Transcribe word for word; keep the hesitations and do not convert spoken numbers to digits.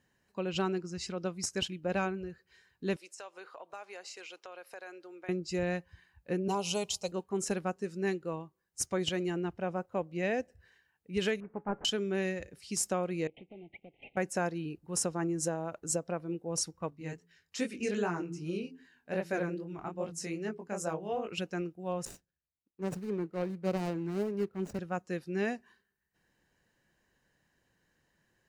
koleżanek ze środowisk też liberalnych, lewicowych obawia się, że to referendum będzie na rzecz tego konserwatywnego spojrzenia na prawa kobiet. Jeżeli popatrzymy w historię, czy to na przykład w Szwajcarii głosowanie za, za prawem głosu kobiet, czy w Irlandii referendum aborcyjne pokazało, że ten głos, nazwijmy go liberalny, niekonserwatywny,